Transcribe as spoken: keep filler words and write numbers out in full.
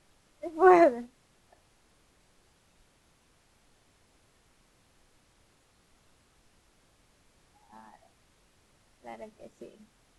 Se puede. Claro, claro que sí.